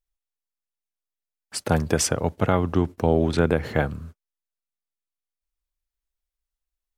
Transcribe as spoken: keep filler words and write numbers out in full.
Staňte se opravdu pouze dechem.